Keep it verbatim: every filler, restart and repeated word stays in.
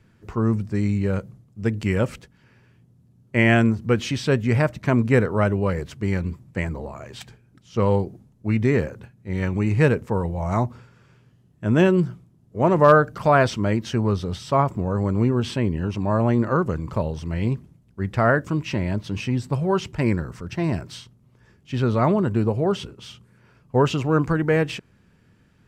approved the uh, the gift, and but she said you have to come get it right away. It's being vandalized. So we did, and we hid it for a while, and then one of our classmates who was a sophomore when we were seniors, Marlene Irvin, calls me, retired from Chance, and she's the horse painter for Chance. She says, I want to do the horses. Horses were in pretty bad shape.